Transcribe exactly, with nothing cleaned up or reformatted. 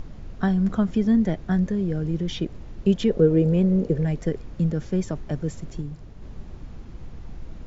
I am confident that under your leadership, Egypt will remain united in the face of adversity.